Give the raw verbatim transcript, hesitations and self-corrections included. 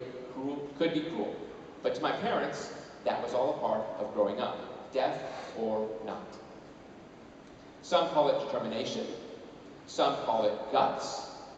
cruel could be cruel. But to my parents, that was all a part of growing up, deaf or not. Some call it determination, some call it guts,